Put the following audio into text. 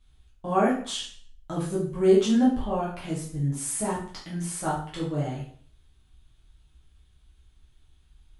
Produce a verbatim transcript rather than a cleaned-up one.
arch of the bridge in the park has been sapped and sopped away.